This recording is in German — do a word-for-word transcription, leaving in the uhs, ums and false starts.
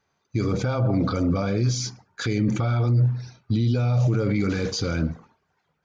Ihre Färbung kann weiß, cremefarben, lila oder violett sein.